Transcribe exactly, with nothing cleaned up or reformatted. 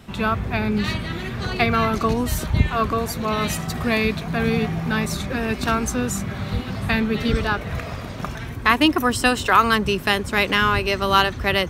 Job and aim our goals. Our goals was to create very nice uh, chances, and we keep it up. I think if we're so strong on defense right now, I give a lot of credit